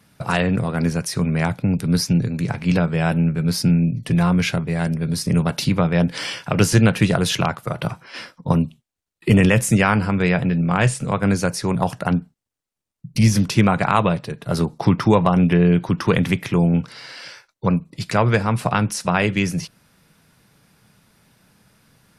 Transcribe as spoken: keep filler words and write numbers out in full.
allen Organisationen merken, wir müssen irgendwie agiler werden, wir müssen dynamischer werden, wir müssen innovativer werden. Aber das sind natürlich alles Schlagwörter. Und in den letzten Jahren haben wir ja in den meisten Organisationen auch an diesem Thema gearbeitet. Also Kulturwandel, Kulturentwicklung. Und ich glaube, wir haben vor allem zwei wesentliche